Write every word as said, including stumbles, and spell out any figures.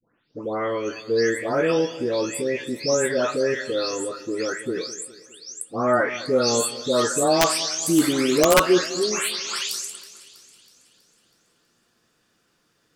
Tomorrow's Dave Idol. See all the safety players out there, so let's get right to it. Alright, so start us off. T B Love this week.